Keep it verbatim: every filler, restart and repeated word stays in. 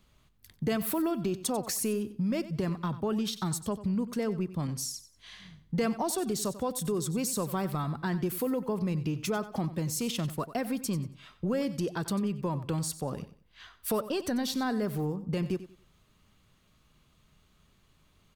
Dem follow dey talk say make dem abolish and stop nuclear weapons. Dem also dey support those wey survive am and dey follow government dey drag compensation for everything wey di atomic bomb don spoil. For international level, dem dey